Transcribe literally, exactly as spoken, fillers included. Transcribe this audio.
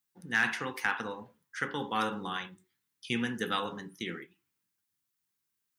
Natural capital, triple bottom line, human development theory.